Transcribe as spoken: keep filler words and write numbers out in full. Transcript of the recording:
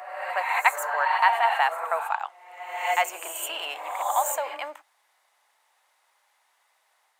Click Export F F F Profile. As you can see, you can also import